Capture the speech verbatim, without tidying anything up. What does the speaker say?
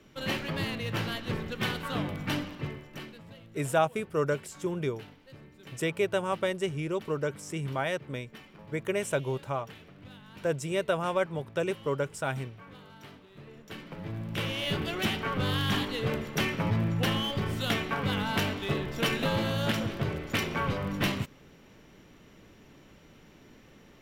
इज़ाफ़ी प्रोडक्ट्स चूंडियो जेके तव्हां पंहिंजे हीरो प्रोडक्ट्स जी हिमायत में विकिणे सघो था त जीअं तव्हां वटि मुख़्तलिफ़ प्रोडक्ट्स आहिनि।